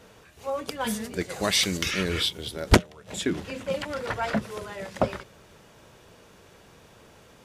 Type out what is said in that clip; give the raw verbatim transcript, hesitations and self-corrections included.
What would you like to do? The question is, is that there were two. If they were to write you a letter saying